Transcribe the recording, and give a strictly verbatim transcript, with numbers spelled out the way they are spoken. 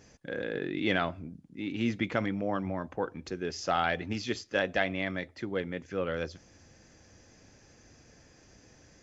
uh, you know, he's becoming more and more important to this side, and he's just that dynamic two-way midfielder that's